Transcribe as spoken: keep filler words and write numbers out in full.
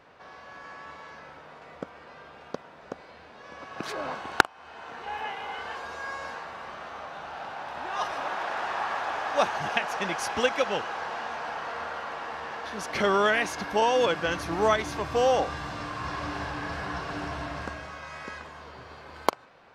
Well, that's inexplicable. Just caressed forward, then it's race for four.